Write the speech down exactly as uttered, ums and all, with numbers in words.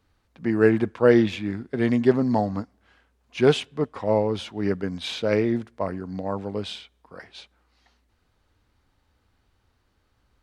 to be ready to praise you at any given moment, just because we have been saved by your marvelous grace.